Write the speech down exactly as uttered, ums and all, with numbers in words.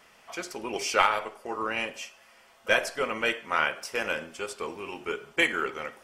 just a little shy of a quarter inch. That's going to make my tenon just a little bit bigger than a